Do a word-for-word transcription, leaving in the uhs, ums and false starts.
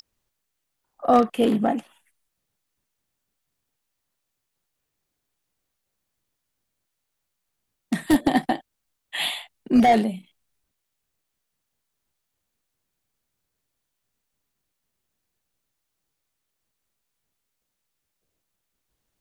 Ok, vale. Dale.